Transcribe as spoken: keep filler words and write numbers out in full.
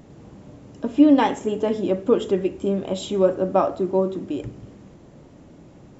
a few nights later he approached the victim as she was about to go to bed